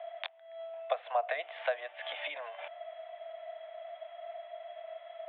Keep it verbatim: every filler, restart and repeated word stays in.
Посмотреть советский фильм.